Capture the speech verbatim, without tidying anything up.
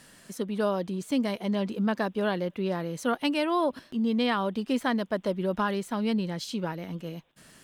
ဆိုပြီးတော့ဒီစင်ကိုင် N L D အမတ်ကပြောတာလည်းတွေ့ရတယ်ဆိုတော့အန်ကယ်တို့အနေနဲ့ရောဒီကိစ္စနဲ့ပတ်သက်ပြီးတော့ဘာတွေဆောင်ရွက်နေတာရှိပါလဲအန်ကယ်